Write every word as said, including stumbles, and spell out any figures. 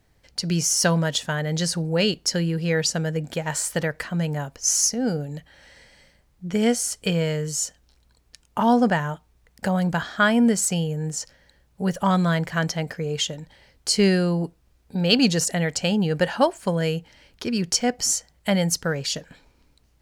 to be so much fun. And just wait till you hear some of the guests that are coming up soon. This is all about going behind the scenes with online content creation to maybe just entertain you, but hopefully give you tips and inspiration.